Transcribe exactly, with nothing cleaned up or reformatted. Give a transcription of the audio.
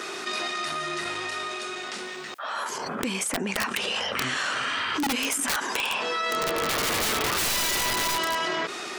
Bésame, Gabriel. Bésame.